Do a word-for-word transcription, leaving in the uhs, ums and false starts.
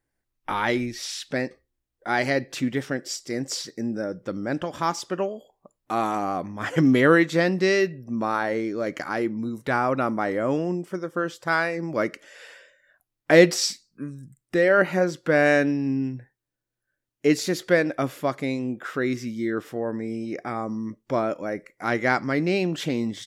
I spent, I had two different stints in the, the mental hospital. Uh, my marriage ended. My, like, I moved out on my own for the first time. Like, it's, there has been, it's just been a fucking crazy year for me. Um, but, like, I got my name changed